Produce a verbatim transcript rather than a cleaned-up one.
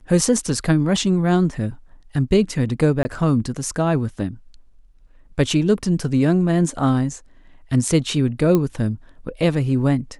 Her sisters came rushing round her and begged her to go back home to the sky with them. But she looked into the young man's eyes and said she would go with him wherever he went.